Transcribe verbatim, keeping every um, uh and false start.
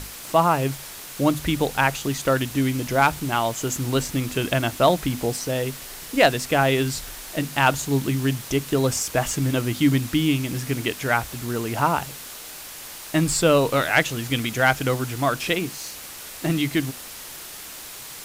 five, once people actually started doing the draft analysis and listening to N F L people say, yeah, this guy is an absolutely ridiculous specimen of a human being and is going to get drafted really high. And so, or actually he's going to be drafted over Jamar Chase. And you could